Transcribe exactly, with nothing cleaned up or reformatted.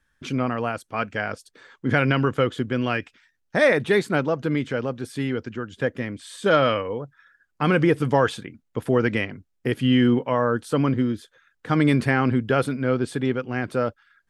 mentioned on our last podcast, we've had a number of folks who've been like, hey, Jason, I'd love to meet you. I'd love to see you at the Georgia Tech game. So I'm going to be at the Varsity before the game. If you are someone who's coming in town who doesn't know the city of Atlanta,